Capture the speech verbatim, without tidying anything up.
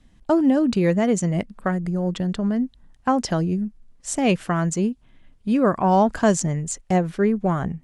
"Oh, no, dear, that isn't it," cried the old gentleman. "I'll tell you. Say, Phronsie, you are all cousins, every one."